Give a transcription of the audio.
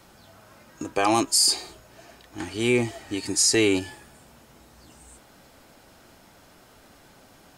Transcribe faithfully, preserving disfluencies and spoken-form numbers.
the balance. Now here you can see